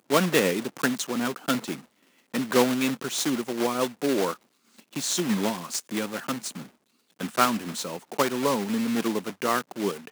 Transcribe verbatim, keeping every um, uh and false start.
One day the prince went out hunting, and going in pursuit of a wild boar, he soon lost the other huntsmen, and found himself quite alone in the middle of a dark wood,